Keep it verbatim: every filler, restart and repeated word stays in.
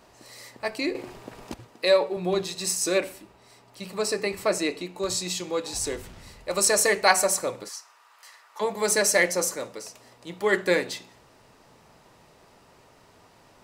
Aqui é o mode de surf. O que, que você tem que fazer? Aqui consiste o mode de surf. É você acertar essas rampas. Como que você acerta essas rampas? Importante.